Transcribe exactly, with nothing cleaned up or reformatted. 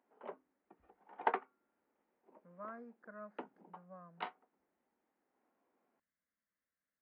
вайкрафт два